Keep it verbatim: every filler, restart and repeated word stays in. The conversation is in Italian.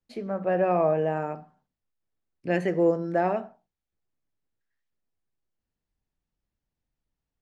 Ultima parola. La seconda?